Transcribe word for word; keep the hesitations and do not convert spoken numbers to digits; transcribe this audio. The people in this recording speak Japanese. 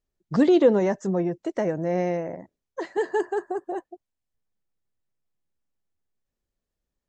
グリルのやつも言ってたよね。